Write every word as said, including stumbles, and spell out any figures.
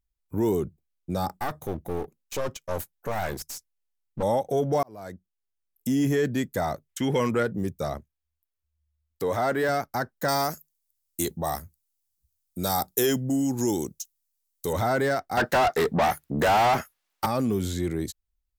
Road n'akụkụ Church of Christ kpọọ ụgbọala ihe dịka two hundred mita, tụgharịa aka ịkpa na Egbu Road, tụgharịa aka ịkpa gaa Anuziri